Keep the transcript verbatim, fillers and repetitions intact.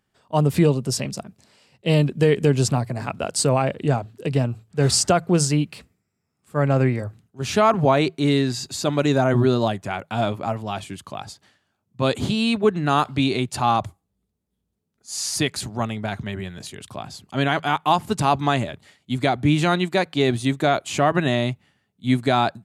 on the field at the same time. And they're, they're just not going to have that. So, I yeah, again, they're stuck with Zeke for another year. Rachaad White is somebody that I really liked out of, out of last year's class. But he would not be a top six running back maybe in this year's class. I mean, I, I, off the top of my head, you've got Bijan, you've got Gibbs, you've got Charbonnet, you've got